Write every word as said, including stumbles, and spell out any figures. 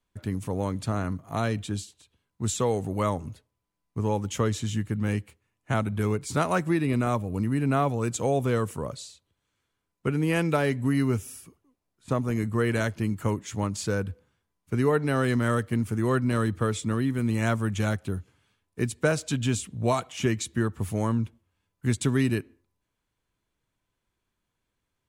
for a long time. I just was so overwhelmed with all the choices you could make, how to do it. It's not like reading a novel. When you read a novel, it's all there for us. But in the end, I agree with something a great acting coach once said. For the ordinary American, for the ordinary person, or even the average actor, it's best to just watch Shakespeare performed, because to read it,